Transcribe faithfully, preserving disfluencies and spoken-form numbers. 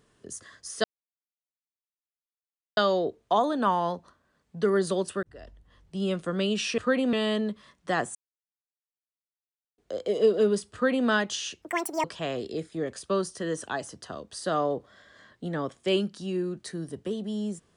So, so all in all, the results were good. The information pretty much that it, it was pretty much going to be okay if you're exposed to this isotope. So, you know, thank you to the babies.